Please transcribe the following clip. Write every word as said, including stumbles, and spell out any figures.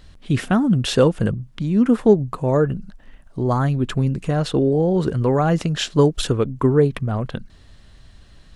He found himself in a beautiful garden, lying between the castle walls and the rising slopes of a great mountain.